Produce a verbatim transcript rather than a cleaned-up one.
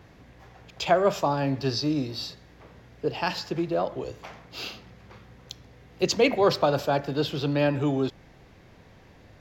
terrifying disease that has to be dealt with. It's made worse by the fact that this was a man who was